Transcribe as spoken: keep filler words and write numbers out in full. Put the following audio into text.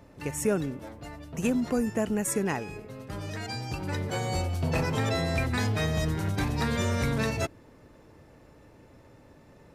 Tiempo Internacional.